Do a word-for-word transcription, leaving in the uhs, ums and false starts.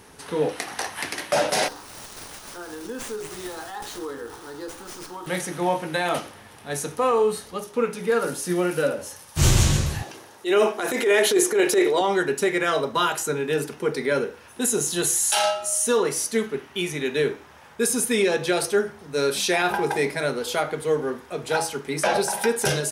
Cool. Alright, and this is the uh, actuator. I guess this is what makes it go up and down. I suppose, let's put it together and see what it does. You know, I think it actually is going to take longer to take it out of the box than it is to put together. This is just silly, stupid, easy to do. This is the adjuster, the shaft with the kind of the shock absorber adjuster piece. It just fits in this